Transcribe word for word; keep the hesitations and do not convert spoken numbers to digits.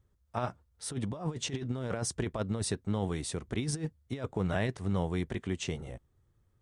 А судьба в очередной раз преподносит новые сюрпризы и окунает в новые приключения.